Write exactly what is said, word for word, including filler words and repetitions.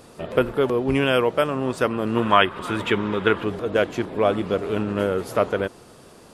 Pentru că Uniunea Europeană nu înseamnă numai, să zicem, dreptul de a circula liber în statele